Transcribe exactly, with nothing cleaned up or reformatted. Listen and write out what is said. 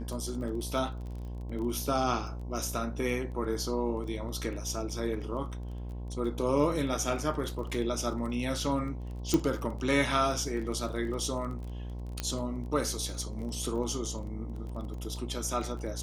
Entonces me gusta, me gusta bastante, por eso digamos que la salsa y el rock. Sobre todo en la salsa, pues porque las armonías son súper complejas, eh, los arreglos son, son, pues, o sea, son monstruosos. Son, cuando tú escuchas salsa te das